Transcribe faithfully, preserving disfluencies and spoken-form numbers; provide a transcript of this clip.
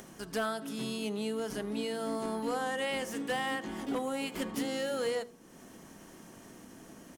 A donkey and you was a mule. What is it that we could do if